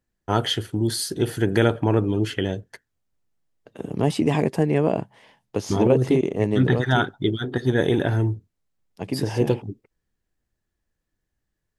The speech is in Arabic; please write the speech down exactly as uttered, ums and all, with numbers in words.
معكش فلوس، افرض جالك مرض ملوش علاج. ماشي، دي حاجة تانية بقى. بس ما هو دلوقتي دي، يبقى يعني انت دلوقتي كده يبقى انت كده ايه الاهم؟ أكيد صحتك. الصحة.